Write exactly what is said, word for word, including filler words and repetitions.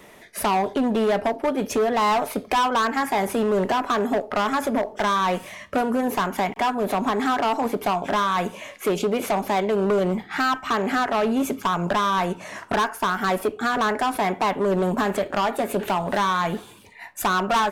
สองอินเดียพบผู้ติดเชื้อแล้ว สิบเก้าล้านห้าแสนสี่หมื่นเก้าพันหกร้อยห้าสิบหก รายเพิ่มขึ้น สามแสนเก้าหมื่นสองพันห้าร้อยหกสิบสอง รายเสียชีวิต สองแสนหนึ่งหมื่นห้าพันห้าร้อยยี่สิบสาม รายรักษาหาย สิบห้าล้านเก้าแสนแปดหมื่นหนึ่งพันเจ็ดร้อยเจ็ดสิบสอง รายสามบรา